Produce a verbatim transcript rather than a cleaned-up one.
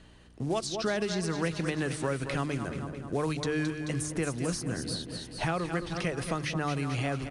What strategies are recommended for overcoming them? What do we do instead of listeners? How to replicate the functionality we have